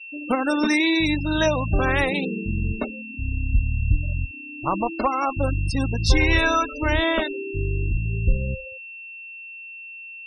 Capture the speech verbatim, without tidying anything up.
Turn of these little things. I'm a father to the children.